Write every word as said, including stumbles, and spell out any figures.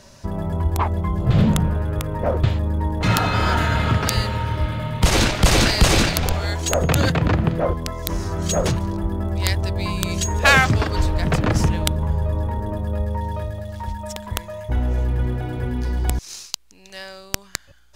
You have to be powerful, but you got to be slow. It's crazy. No.